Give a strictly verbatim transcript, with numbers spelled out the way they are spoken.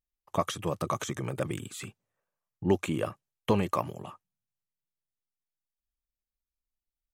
kaksituhattakaksikymmentäviisi. Lukija Toni Kamula.